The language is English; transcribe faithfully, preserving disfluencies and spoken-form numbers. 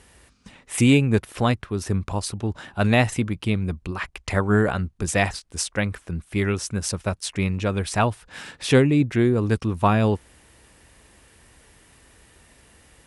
Seeing that flight was impossible unless he became the Black Terror and possessed the strength and fearlessness of that strange other self, Shirley drew a little vial